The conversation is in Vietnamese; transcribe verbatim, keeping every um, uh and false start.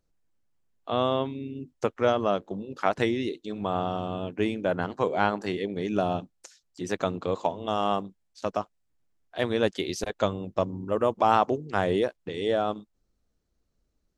Um, Thực ra là cũng khả thi vậy, nhưng mà riêng Đà Nẵng và Hội An thì em nghĩ là chị sẽ cần cỡ khoảng ờ, sao ta, em nghĩ là chị sẽ cần tầm đâu đó ba bốn ngày á để